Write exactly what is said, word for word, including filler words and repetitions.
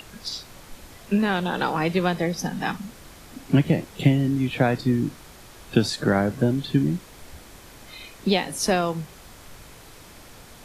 No, no, no. I do understand them. Okay. Can you try to describe them to me? Yeah, so